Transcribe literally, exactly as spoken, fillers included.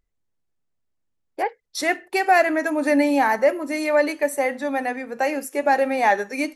यार चिप के बारे में तो मुझे नहीं याद है, मुझे ये वाली कैसेट जो मैंने अभी बताई उसके बारे में याद है। तो ये